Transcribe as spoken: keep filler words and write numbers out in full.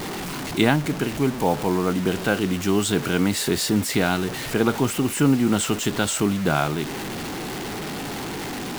E anche per quel popolo la libertà religiosa è premessa essenziale per la costruzione di una società solidale.